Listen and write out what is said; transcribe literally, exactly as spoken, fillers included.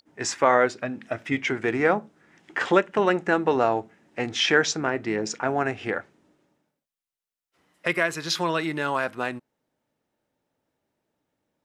as far as an, a future video, click the link down below and share some ideas. I want to hear. Hey guys, I just want to let you know I have my